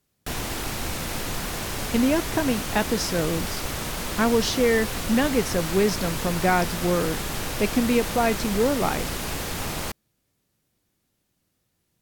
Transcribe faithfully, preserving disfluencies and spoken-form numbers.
In the upcoming episodes, I will share nuggets of wisdom from God's Word that can be applied to your life.